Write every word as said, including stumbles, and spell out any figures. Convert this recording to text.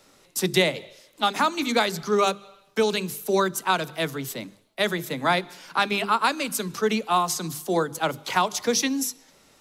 today. Um, how many of you guys grew up building forts out of everything? Everything, right? I mean, I, I made some pretty awesome forts out of couch cushions,